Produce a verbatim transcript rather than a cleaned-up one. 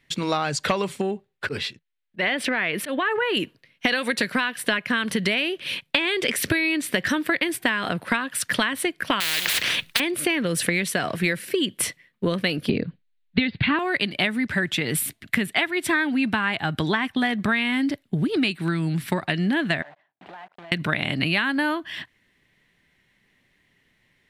personalized, colorful cushion. That's right. So why wait? Head over to crocs dot com today and experience the comfort and style of Crocs classic clogs and sandals for yourself. Your feet will thank you. There's power in every purchase because every time we buy a Black-led brand, we make room for another Black-led brand. And y'all know